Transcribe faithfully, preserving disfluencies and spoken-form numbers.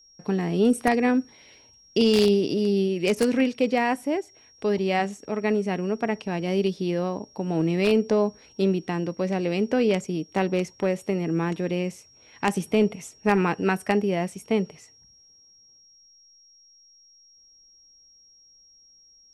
con la de Instagram. Y, y esos reels que ya haces, podrías organizar uno para que vaya dirigido como a un evento, invitando pues al evento y así tal vez puedes tener mayores asistentes, o sea, más, más cantidad de asistentes.